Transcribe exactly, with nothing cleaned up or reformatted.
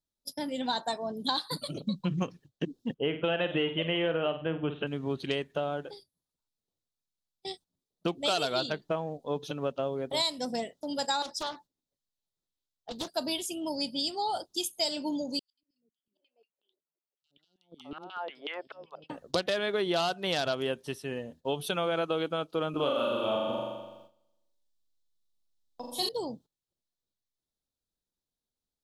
उसका निर्माता कौन था? एक तो मैंने देखी नहीं और आपने क्वेश्चन भी पूछ लिया थर्ड। तुक्का लगा सकता हूँ, ऑप्शन बताओगे तो? रहने दो फिर, तुम बताओ। अच्छा, जो कबीर सिंह मूवी थी वो किस तेलुगु मूवी? हाँ ये तो बट यार मेरे को याद नहीं आ रहा अभी अच्छे से। ऑप्शन वगैरह दोगे तो मैं तुरंत बता दूंगा आपको। ऑप्शन दो?